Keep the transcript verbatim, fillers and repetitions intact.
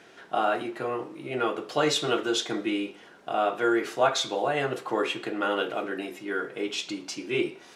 Uh, you can, you know, the placement of this can be uh, very flexible, and of course you can mount it underneath your H D T V.